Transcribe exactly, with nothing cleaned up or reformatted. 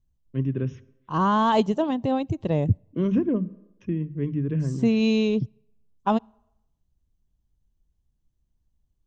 veintitrés. Ah, y yo también tengo veintitrés. ¿En serio? Sí, veintitrés años. Sí, a mí